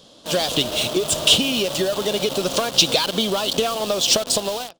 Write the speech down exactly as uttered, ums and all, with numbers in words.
Drafting. It's key if you're ever going to get to the front. You got to be right down on those trucks on the left.